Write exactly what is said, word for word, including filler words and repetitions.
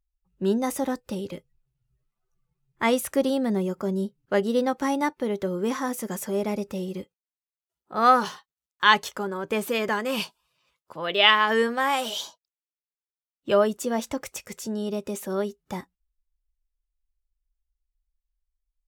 みんな揃っている。アイスクリームの横に輪切りのパイナップルとウエハースが添えられている。おう、アキコのお手製だね。こりゃあうまい。陽一は一口口に入れてそう言った。